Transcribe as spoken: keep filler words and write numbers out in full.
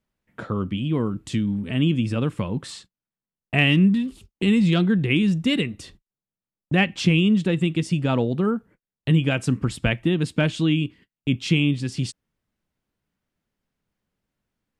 Kirby or to any of these other folks, and in his younger days didn't. That changed, I think, as he got older and he got some perspective, especially it changed as he